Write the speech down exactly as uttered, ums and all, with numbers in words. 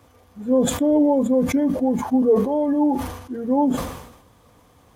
Zastała zaciekłość huraganu i roz